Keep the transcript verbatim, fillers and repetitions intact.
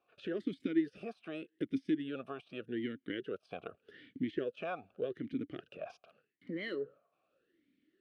She also studies history at the City University of New York Graduate Center. Michelle Chen, welcome to the podcast. Hello.